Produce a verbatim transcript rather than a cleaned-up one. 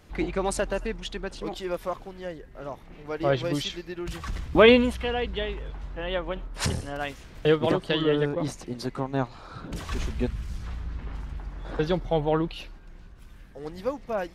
Il commence à taper, bouge tes bâtiments. Ok, il va falloir qu'on y aille. Alors, on va, aller, ouais, on va essayer de les déloger. One in skylight, guys. I have one in alive. Et Overlook, il y a quoi? East, in the corner. Shotgun. Vas-y, on prend Overlook. On y va ou pas?